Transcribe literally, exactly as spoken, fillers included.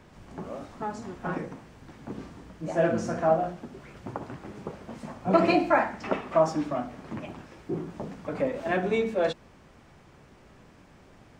Cross in front. Okay. Instead yeah. of a saccada? Okay. Look in front. Cross in front. Yeah. Okay, and I believe uh,